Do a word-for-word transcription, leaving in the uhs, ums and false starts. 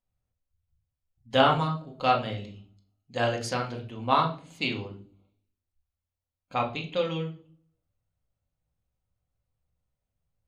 Dama cu camelii de Alexandre Dumas, fiul. Capitolul